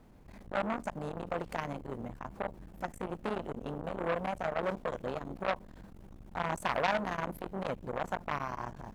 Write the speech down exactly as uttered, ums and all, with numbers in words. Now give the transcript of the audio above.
แล้วนอกจากนี้มีบริการอย่างอื่นไหมคะพวก facility อื่นอิงไม่รู้แน่ใจว่าเริ่มเปิดหรือยังพวกสระว่ายน้ำฟิตเนสหรือว่าสปาค่ะ